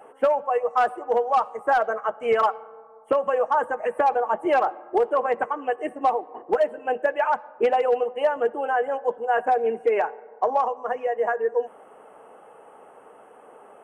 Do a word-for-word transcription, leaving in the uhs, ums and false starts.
سوف يحاسبه الله حسابا عسيرا، سوف يحاسب حسابا عسيرا، وسوف يتحمل إثمه وإثم من تبعه إلى يوم القيامة دون أن ينقص من آثامهم شيئا. اللهم هيا لهذه الأمة